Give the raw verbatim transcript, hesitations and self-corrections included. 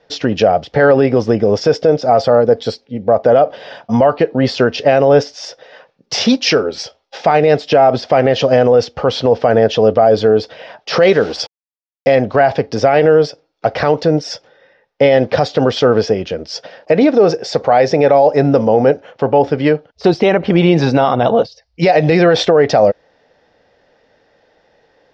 industry jobs, paralegals, legal assistants. Uh, sorry, that just, you brought that up. Market research analysts, teachers, finance jobs, financial analysts, personal financial advisors, traders, and graphic designers, accountants, and customer service agents. Any of those surprising at all in the moment for both of you? So stand-up comedians is not on that list? Yeah, and neither is storyteller.